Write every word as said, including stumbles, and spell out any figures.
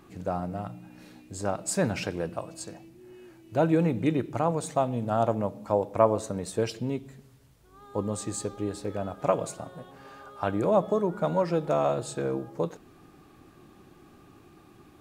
dana za sve naše gledalce. Da li oni bili pravoslavni, naravno kao pravoslavni sveštenik, odnosi se prije svega na pravoslavne, ali ova poruka može da se upotrebi